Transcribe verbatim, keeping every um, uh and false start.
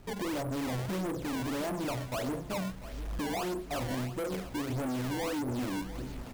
que las relaciones entre ambas parejas se van a romper irremediablemente.